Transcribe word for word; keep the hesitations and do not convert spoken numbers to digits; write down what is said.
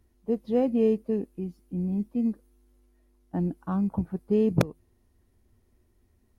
That radiator is emitting an uncomfortable